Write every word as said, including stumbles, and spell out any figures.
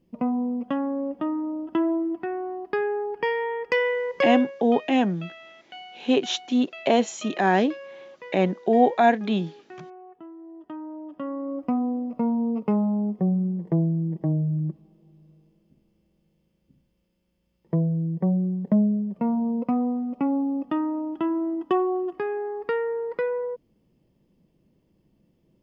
M O M, H T S C I, and O R D.